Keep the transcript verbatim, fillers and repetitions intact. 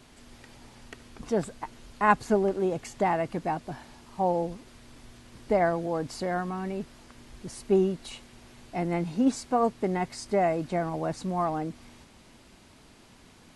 just absolutely ecstatic about the whole their award ceremony, the speech. And then he spoke the next day, General Westmoreland.